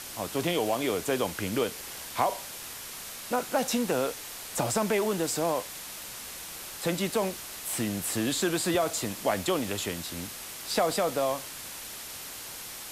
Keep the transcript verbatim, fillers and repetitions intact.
好，昨天有网友有这种评论。好，那赖清德早上被问的时候，陈吉仲请辞是不是要请挽救你的选情？笑笑的哦。